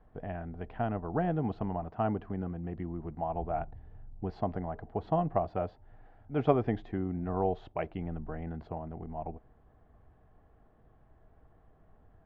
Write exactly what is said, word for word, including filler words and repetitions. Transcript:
and the count over random with some amount of time between them, and maybe we would model that with something like a Poisson process. There's other things too, neural spiking in the brain and so on, that we model with.